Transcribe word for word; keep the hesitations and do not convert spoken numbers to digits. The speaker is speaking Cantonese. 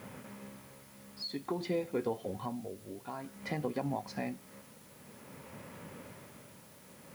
雪糕車去到紅磡蕪湖街，聽到音樂聲